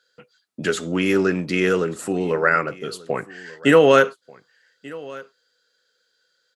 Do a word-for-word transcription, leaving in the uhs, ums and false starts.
just wheel and deal and fool around at this point. You know what? You know what?